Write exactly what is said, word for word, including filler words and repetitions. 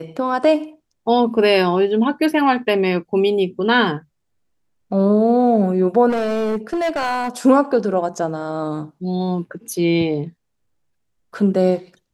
통화돼? 어, 그래. 어, 요즘 학교 생활 때문에 고민이 있구나. 어, 요번에 큰애가 중학교 들어갔잖아. 어, 그치. 근데